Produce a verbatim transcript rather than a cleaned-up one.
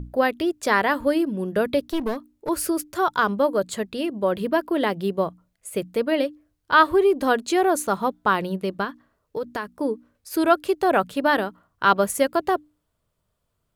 ଶୁକୁଆଟି ଚାରା ହୋଇ ମୁଣ୍ଡ ଟେକିବ ଓ ସୁସ୍ଥ ଆମ୍ବ ଗଛଟିଏ ବଢ଼ିବାକୁ ଲାଗିବ, ସେତେବେଳେ ଆହୁରି ଧୈର୍ଯ୍ୟର ସହ ପାଣି ଦେବା ଓ ତାକୁ ସୁରକ୍ଷିତ ରଖିବାର ଆବଶ୍ୟକତା